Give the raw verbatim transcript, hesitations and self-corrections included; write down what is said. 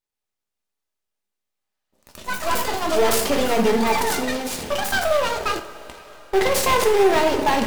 Just kidding, I didn't have to see you. We're just going to do right by